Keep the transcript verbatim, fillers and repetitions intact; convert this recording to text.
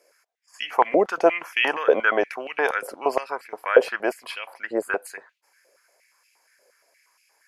Sie vermuteten Fehler in der Methode als Ursache für falsche wissenschaftliche Sätze.